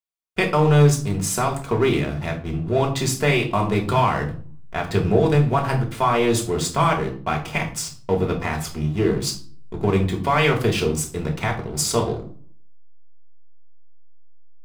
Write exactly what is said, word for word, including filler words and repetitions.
Pet owners in South Korea have been warned to stay on their guard after more than one hundred fires were started by cats over the past three years, according to fire officials in the capital, Seoul.